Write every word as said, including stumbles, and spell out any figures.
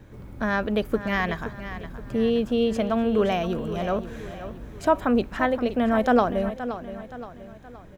อ่าเป็นเด็กฝึกงานนะคะที่ที่ฉันต้องดูแลอยู่เนี่ยแล้วชอบทำผิดพลาดเล็กๆน้อยๆตลอดเลย